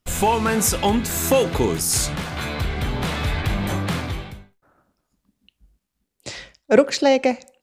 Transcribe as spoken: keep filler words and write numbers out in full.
Performance und Fokus. Rückschläge